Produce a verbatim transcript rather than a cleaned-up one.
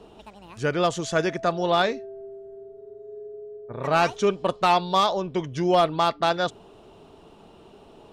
Jadi langsung saja kita mulai. Racun pertama untuk Juan, matanya